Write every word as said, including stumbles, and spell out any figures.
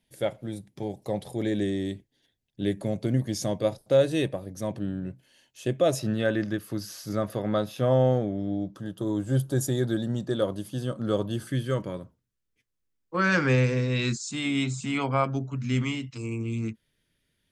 faire plus pour contrôler les, les contenus qui sont partagés. Par exemple, je sais pas, signaler des fausses informations ou plutôt juste essayer de limiter leur diffusion, leur diffusion, pardon. Ouais, mais si, s'il y aura beaucoup de limites et